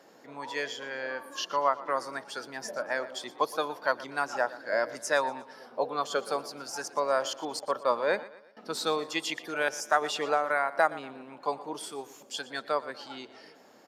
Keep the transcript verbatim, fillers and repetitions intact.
Młodzieży w szkołach prowadzonych przez miasto Ełk, czyli w podstawówkach, w gimnazjach, w liceum ogólnokształcącym w zespole szkół sportowych. To są dzieci, które stały się laureatami konkursów przedmiotowych i